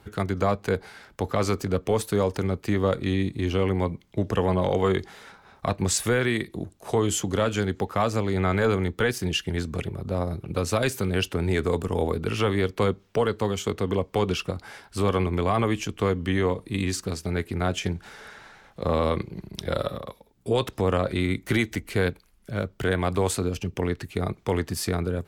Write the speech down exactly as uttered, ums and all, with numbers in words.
kandidate, pokazati da postoji alternativa i, i želimo upravo na ovoj atmosferi u koju su građani pokazali na nedavnim predsjedničkim izborima, da, da zaista nešto nije dobro u ovoj državi, jer to je, pored toga što je to bila podrška Zoranu Milanoviću, to je bio i iskaz na neki način uh, uh, otpora i kritike uh, prema dosadašnjoj politici Andreja